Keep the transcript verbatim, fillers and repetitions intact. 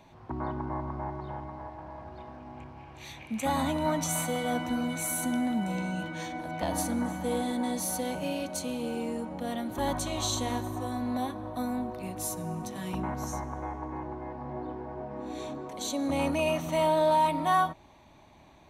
Darling, won't you sit up and listen to me? I've got something to say to you, but I'm far too shy for my own good sometimes. Cause you made me feel like no